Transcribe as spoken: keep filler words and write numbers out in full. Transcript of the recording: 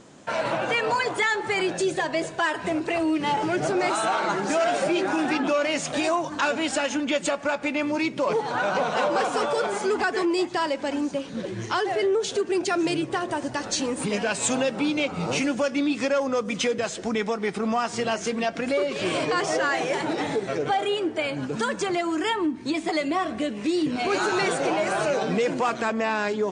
De mulți ani fericiți să aveți parte împreună. Mulțumesc. De-or fi cum vi doresc eu, aveți să ajungeți aproape nemuritori. Mă socot sluga domnei tale, părinte. Altfel nu știu prin ce am meritat atâta cinste. Dar sună bine și nu văd nimic rău în obiceiul de a spune vorbe frumoase la asemenea prileje. Așa e. Părinte, tot ce le urăm e să le meargă bine. Mulțumesc, Ines. Nepoata mea e o